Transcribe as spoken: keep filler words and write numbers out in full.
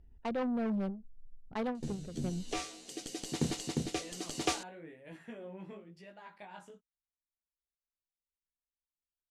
I don't know him. I don't think of him. É, não, claro, é. O dia da caça